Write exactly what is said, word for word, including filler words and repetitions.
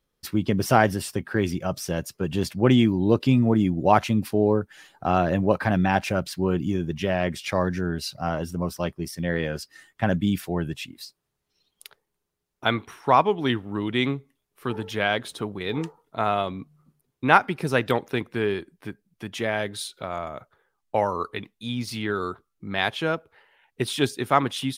this weekend, besides just the crazy upsets, but just what are you looking, what are you watching for, uh, and what kind of matchups would either the Jags, Chargers uh, as the most likely scenarios kind of be for the Chiefs? I'm probably rooting for the Jags to win, um, not because I don't think the the, the Jags uh, are an easier matchup. It's just if I'm a Chiefs